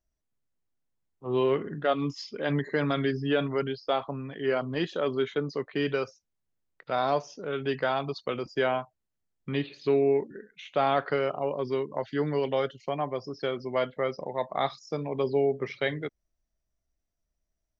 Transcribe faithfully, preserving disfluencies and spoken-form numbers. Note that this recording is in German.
Also ganz entkriminalisieren würde ich Sachen eher nicht. Also ich finde es okay, dass Gras äh, legal ist, weil das ja nicht so starke, au- also auf jüngere Leute schon, aber es ist ja, soweit ich weiß, auch ab achtzehn oder so beschränkt.